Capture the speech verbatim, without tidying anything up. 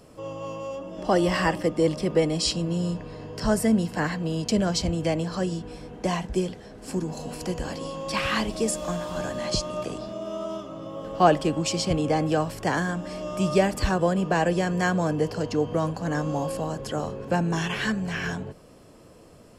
پای حرف دل که بنشینی تازه میفهمی چه ناشنیدنی هایی در دل فرو خفته داری که هرگز آنها را نشنیده ای. حال که گوش شنیدن یافتم دیگر توانی برایم نمانده تا جبران کنم مافات را و مرهم نهم